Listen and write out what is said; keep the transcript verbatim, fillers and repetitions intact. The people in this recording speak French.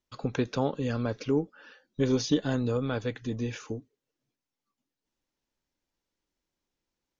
compétent et un matelot, mais aussi un homme avec des défauts.